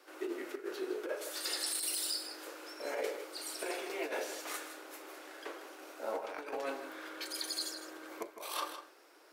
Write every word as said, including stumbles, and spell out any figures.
that you guys are the best. Alright, back in your nest. Oh, I don't want